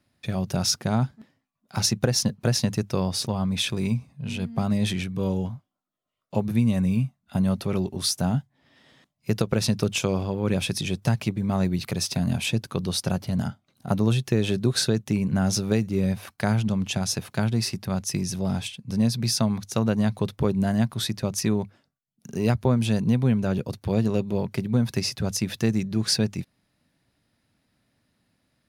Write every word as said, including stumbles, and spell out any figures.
otázka. Asi presne, presne tieto slová mi šli, že Pán Ježiš bol obvinený a neotvoril ústa. Je to presne to, čo hovoria všetci, že takí by mali byť kresťania, všetko dostratená. A dôležité je, že Duch Svätý nás vedie v každom čase, v každej situácii zvlášť. Dnes by som chcel dať nejakú odpoveď na nejakú situáciu. Ja poviem, že nebudem dať odpoveď, lebo keď budem v tej situácii, vtedy Duch Svätý